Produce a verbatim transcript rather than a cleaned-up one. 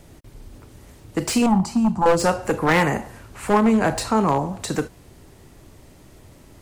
The T N T blows up the granite, forming a tunnel to the